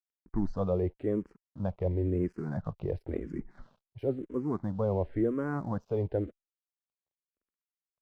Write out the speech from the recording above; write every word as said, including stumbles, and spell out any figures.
plusz adalékként nekem, mint nézőnek, aki ezt nézi. És az, az volt még bajom a filmmel, hogy szerintem